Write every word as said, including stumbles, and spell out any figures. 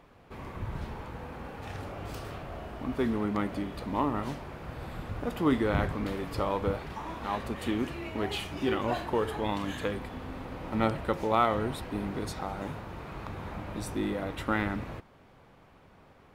One thing that we might do tomorrow, after we get acclimated to all the altitude, which, you know, of course will only take another couple hours being this high, is the uh, tram.